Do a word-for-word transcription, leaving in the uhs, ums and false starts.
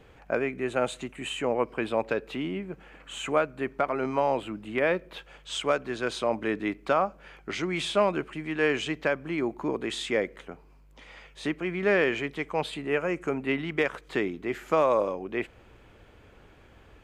avec des institutions représentatives, soit des parlements ou diètes, soit des assemblées d'État, jouissant de privilèges établis au cours des siècles. Ces privilèges étaient considérés comme des libertés, des forts ou des